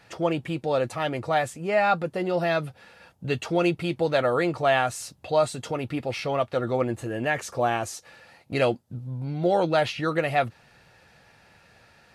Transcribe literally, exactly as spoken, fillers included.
twenty people at a time in class. Yeah, but then you'll have the twenty people that are in class plus the twenty people showing up that are going into the next class. You know, more or less, you're going to have